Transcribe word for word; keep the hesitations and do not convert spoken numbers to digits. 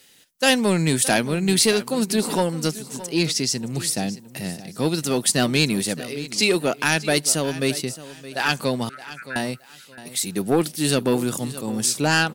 Tuinwonen nieuws, tuinwonen nieuws. Ja, dat komt natuurlijk gewoon omdat het het eerste is in de moestuin. Uh, ik hoop dat we ook snel meer nieuws hebben. Ik zie ook wel aardbeidjes al een beetje aankomen. Ik zie de worteltjes al boven de grond komen slaan.